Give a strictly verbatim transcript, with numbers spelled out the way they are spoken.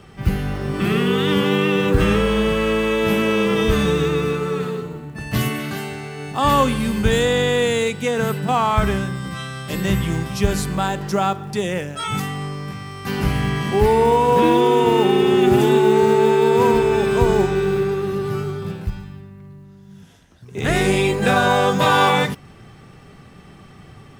Oh, you may get a pardon, and then you just might drop dead. Oh, oh, oh. Ain't no more